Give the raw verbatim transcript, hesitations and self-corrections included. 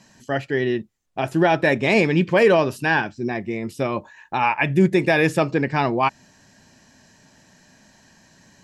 frustrated uh, throughout that game, and he played all the snaps in that game. So uh, I do think that is something to kind of watch.